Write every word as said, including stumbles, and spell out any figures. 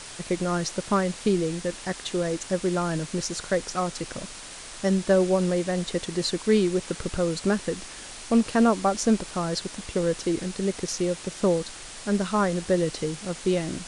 recognised the fine feeling that actuates every line of Missus Craik's article, and though one may venture to disagree with the proposed method, one cannot but sympathise with the purity and delicacy of the thought, and the high nobility of the aim.